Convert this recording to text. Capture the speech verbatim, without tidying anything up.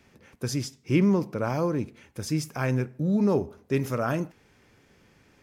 Das ist himmeltraurig. Das ist einer UNO, den Vereinten